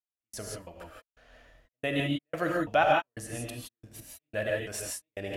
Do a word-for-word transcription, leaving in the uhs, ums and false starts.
piece of rope. Then you never go backwards into the thing that is standing